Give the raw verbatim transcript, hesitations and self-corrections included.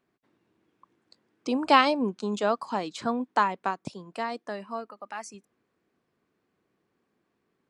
點解唔見左葵涌大白田街對開嗰個巴士